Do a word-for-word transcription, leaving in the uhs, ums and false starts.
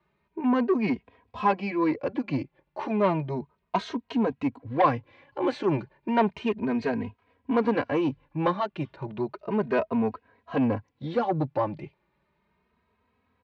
ꯃꯗꯨꯒꯤ ꯐꯥꯒꯤꯔꯣꯏ ꯑꯗꯨꯒꯤ ꯈꯨꯉꯥꯡꯗꯨ ꯑꯁꯨꯛꯀꯤ ꯃꯇꯤꯛ ꯋꯥꯏ ꯑꯃꯁꯨꯡ ꯅꯝꯊꯦꯛ ꯅꯝꯖꯥꯅꯩ ꯃꯗꯨꯅ ꯑꯩ ꯃꯍꯥꯛꯀꯤ ꯊꯧꯗꯣꯛ ꯑꯃꯗ ꯑꯃꯨꯛ ꯍꯟꯅ ꯌꯥꯎꯕ ꯄꯥꯝꯗꯦ꯫